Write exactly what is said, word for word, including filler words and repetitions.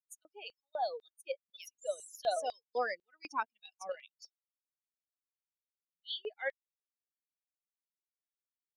Okay, hello. Let's get let's yes. get going. So, so, Lauren, what are we talking about today? All right. We are